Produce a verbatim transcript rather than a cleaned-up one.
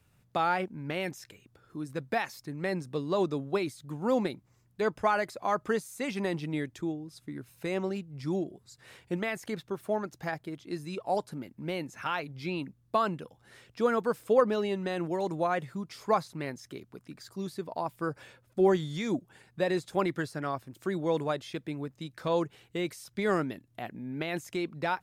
by Manscaped, who is the best in men's below-the-waist grooming. Their products are precision-engineered tools for your family jewels. And Manscaped's Performance Package is the ultimate men's hygiene bundle. Join over four million men worldwide who trust Manscaped with the exclusive offer for you. That is twenty percent off and free worldwide shipping with the code EXPERIMENT at manscaped dot